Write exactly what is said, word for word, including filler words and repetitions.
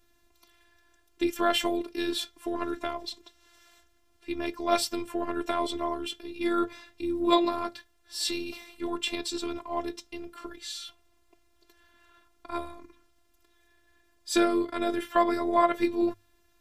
The threshold is four hundred thousand dollars. If you make less than four hundred thousand dollars a year, you will not see your chances of an audit increase. Um, so I know there's probably a lot of people